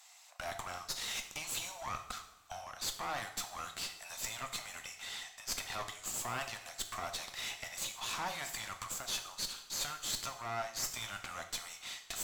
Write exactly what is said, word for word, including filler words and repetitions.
backgrounds. If you work or aspire to work in the theater community, this can help you find your next project. And if you hire theater professionals, search the Rise Theater Directory